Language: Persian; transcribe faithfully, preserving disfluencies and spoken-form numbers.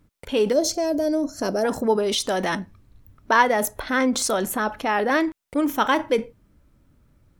پیداش کردن و خبر خوبو بهش دادن. بعد از پنج سال صبر کردن اون فقط به